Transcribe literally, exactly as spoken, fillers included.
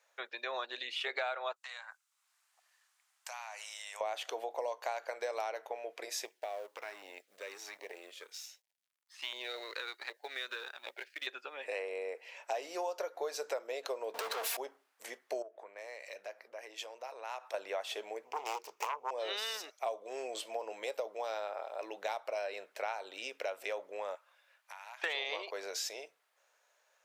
entendeu? Onde eles chegaram à Terra. Tá, e eu acho que eu vou colocar a Candelária como principal para ir das igrejas. Sim, eu, eu recomendo, é a minha preferida também. É, aí outra coisa também que eu notei, que eu fui, vi pouco, né, é da, da região da Lapa ali, eu achei muito bonito. Tem algumas, hum. alguns monumentos, algum lugar para entrar ali, para ver alguma arte, Tem. alguma coisa assim?